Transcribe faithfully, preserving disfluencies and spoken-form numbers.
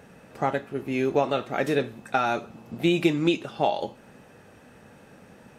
product review. Well, not a product. I did a uh, vegan meat haul.